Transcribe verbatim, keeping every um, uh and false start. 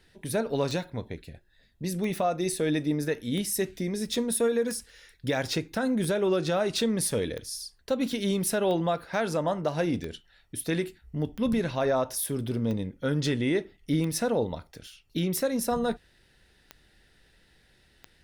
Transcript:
Güzel olacak mı peki? Biz bu ifadeyi söylediğimizde iyi hissettiğimiz için mi söyleriz? Gerçekten güzel olacağı için mi söyleriz? Tabii ki iyimser olmak her zaman daha iyidir. Üstelik mutlu bir hayatı sürdürmenin önceliği iyimser olmaktır. İyimser insanlar